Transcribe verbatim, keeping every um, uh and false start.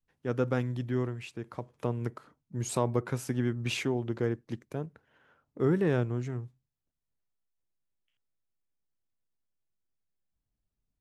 Ya da ben gidiyorum işte kaptanlık müsabakası gibi bir şey oldu gariplikten. Öyle yani hocam.